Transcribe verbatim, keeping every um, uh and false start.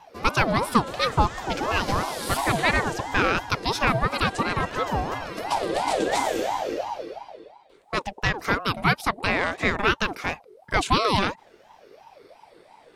ประจำวันศุกร์ที่หกมิถุนายนสองพันห้าร้อยหกสิบแปดกับดิฉันวรรณดา ชนรัตน์ครับผมมาติดตามข่าวเด่นรอบสัปดาห์ข่าวแรกกันค่ะออสเตรเลีย